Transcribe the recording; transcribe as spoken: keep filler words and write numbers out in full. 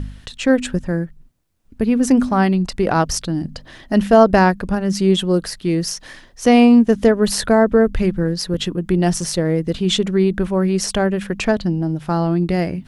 to church with her. But he was inclining to be obstinate, and fell back upon his usual excuse, saying that there were Scarborough papers which it would be necessary that he should read before he started for Tretton on the following day.